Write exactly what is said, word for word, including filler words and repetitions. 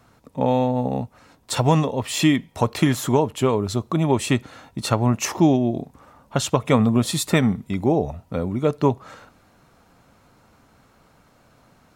어, 자본 없이 버틸 수가 없죠. 그래서 끊임없이 이 자본을 추구할 수밖에 없는 그런 시스템이고, 예, 우리가 또